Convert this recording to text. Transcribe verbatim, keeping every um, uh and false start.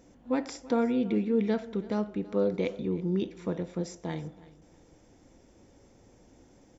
What story do you love to tell people that you meet for the first time?